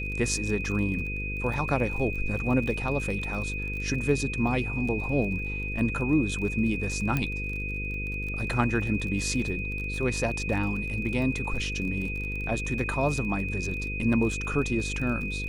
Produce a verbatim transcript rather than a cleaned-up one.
This is a dream, for how could I hope that one of the Caliphate house should visit my humble home and carouse with me this night? I conjured him to be seated, so he sat down and began to question me as to the cause of my visit in the most courteous terms.